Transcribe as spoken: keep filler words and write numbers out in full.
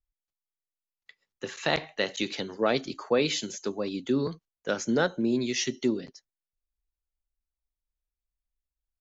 The fact that you can write equations the way you do does not mean you should do it.